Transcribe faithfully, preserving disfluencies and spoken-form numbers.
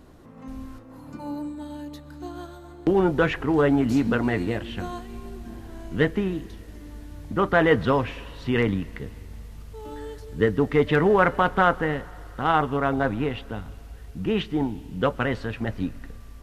Unë do shkruaj një libër me vjershëm, dhe ti do ta lexosh si relikë, dhe duke qëruar patate të ardhura nga vjeshta, gishtin do presësh me thikë.